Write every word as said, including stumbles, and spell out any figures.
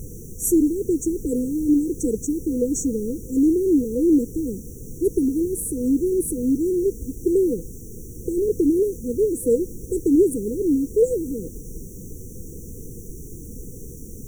सुरुवातीच्या परिणामांवर चर्चा केल्याशिवाय अनुमान लावू नका. मी तुम्हाला सांगून सांगून मी थकलो. त्यामुळे तुम्हाला हवे असेल तर तुम्ही जाणार मोकळे आहात.